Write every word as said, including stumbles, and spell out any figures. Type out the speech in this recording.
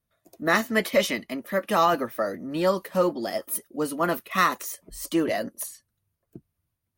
Mathematician and cryptographer Neil Koblitz was one of Katz's students.